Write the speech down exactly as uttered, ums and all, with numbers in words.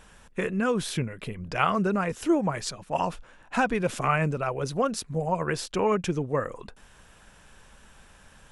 It no sooner came down than I threw myself off, happy to find that I was once more restored to the world.